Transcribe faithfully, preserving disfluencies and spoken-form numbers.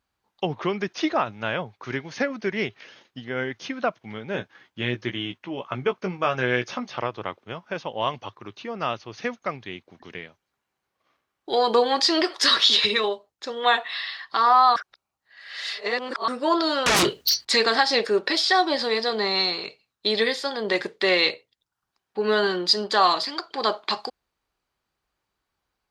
어, 그런데 티가 안 나요. 그리고 새우들이 이걸 키우다 보면은 얘들이 또 암벽 등반을 참 잘하더라고요. 해서 어항 밖으로 튀어나와서 새우깡도 있고 그래요. 어, 너무 충격적이에요. 정말, 아, 에, 그거는 제가 사실 그 펫샵에서 예전에 일을 했었는데 그때 보면은 진짜 생각보다 밖